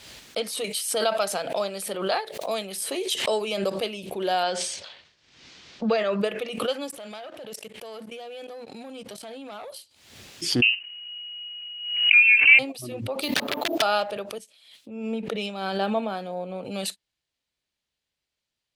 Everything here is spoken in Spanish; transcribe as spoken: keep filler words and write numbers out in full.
el Switch se la pasan o en el celular o en el Switch o viendo películas. Bueno, ver películas no es tan malo, pero es que todo el día viendo monitos animados. Sí. Estoy un poquito preocupada, pero pues mi prima, la mamá, no, no, no es